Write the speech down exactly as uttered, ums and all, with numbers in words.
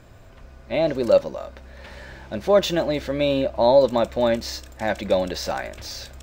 And we level up. Unfortunately for me, all of my points have to go into science.